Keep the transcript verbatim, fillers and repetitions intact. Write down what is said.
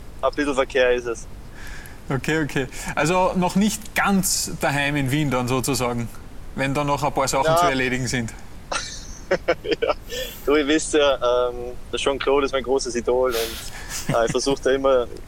ein bisschen Verkehr ist es. Okay, okay. Also noch nicht ganz daheim in Wien dann sozusagen, wenn da noch ein paar Sachen ja. zu erledigen sind. Ja, du, ihr wisst ja, ähm, das ist schon klar, das ist mein großes Idol und äh, ich versuche da immer